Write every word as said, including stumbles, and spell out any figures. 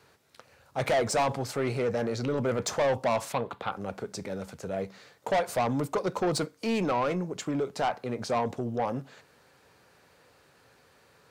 Okay, example three here then is a little bit of a twelve bar funk pattern I put together for today. Quite fun. We've got the chords of E nine, which we looked at in example one.